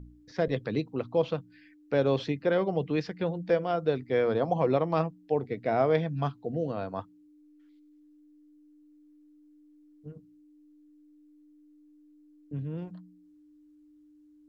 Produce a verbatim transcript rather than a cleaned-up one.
series, películas, cosas, pero sí creo, como tú dices, que es un tema del que deberíamos hablar más porque cada vez es más común, además. Mm, ujú.